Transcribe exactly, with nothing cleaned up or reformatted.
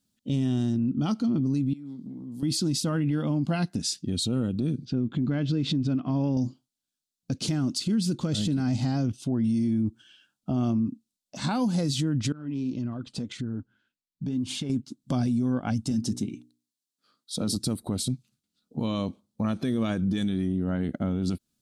And Malcolm, I believe you recently started your own practice. Yes, sir, I did. So congratulations on all accounts. Here's the question I have for you. Um, how has your journey in architecture been shaped by your identity? So that's a tough question. Well, when I think of identity, right, uh, there's a